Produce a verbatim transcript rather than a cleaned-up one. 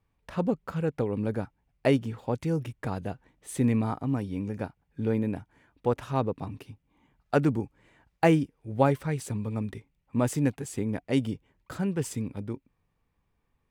ꯊꯕꯛ ꯈꯔ ꯇꯧꯔꯝꯂꯒ ꯑꯩꯒꯤ ꯍꯣꯇꯦꯜꯒꯤ ꯀꯥꯗ ꯁꯤꯅꯦꯃꯥ ꯑꯃ ꯌꯦꯡꯂꯒ ꯂꯣꯏꯅꯅ ꯄꯣꯊꯥꯕ ꯄꯥꯝꯈꯤ, ꯑꯗꯨꯕꯨ ꯑꯩ ꯋꯥꯏ-ꯐꯥꯏ ꯁꯝꯕ ꯉꯝꯗꯦ, ꯃꯁꯤꯅ ꯇꯁꯦꯡꯅ ꯑꯩꯒꯤ ꯈꯟꯕꯁꯤꯡ ꯑꯗꯨ